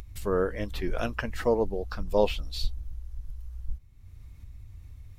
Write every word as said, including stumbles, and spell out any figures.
her into uncontrollable convulsions.